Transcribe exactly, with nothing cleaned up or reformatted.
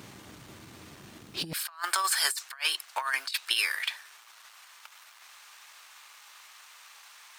He fondled his bright orange beard.